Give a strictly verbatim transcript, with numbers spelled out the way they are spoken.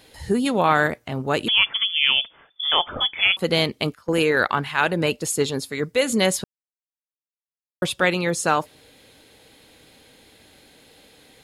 who you are and what you are, confident and clear on how to make decisions for your business or spreading yourself